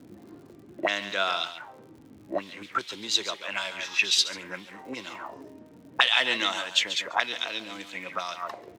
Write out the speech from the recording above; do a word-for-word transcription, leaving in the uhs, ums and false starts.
And, uh, and he put the music up, and I was just, I mean, the, you know, I, I didn't know how to transcribe. I didn't, I didn't know anything about